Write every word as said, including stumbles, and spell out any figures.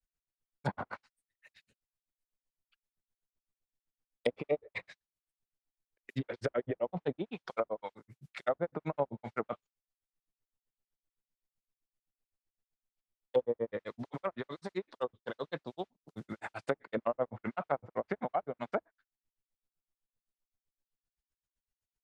Es que yo, o sea, yo lo conseguí, pero creo que tú no confirmaste. Eh, bueno, yo lo conseguí, pero creo que tú dejaste que no la confirmaste la reservación o algo, no sé.